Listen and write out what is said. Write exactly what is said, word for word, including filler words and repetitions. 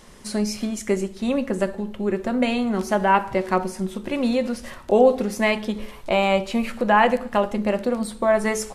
funções físicas e químicas da cultura também não se adaptam e acabam sendo suprimidos. Outros, né, que é, tinham dificuldade com aquela temperatura, vamos supor, às vezes